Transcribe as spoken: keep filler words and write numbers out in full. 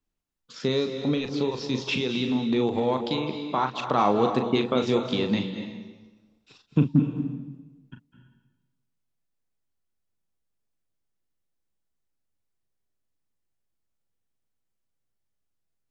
Você começou a assistir ali, não deu rock, parte para outra, que fazer o quê, né?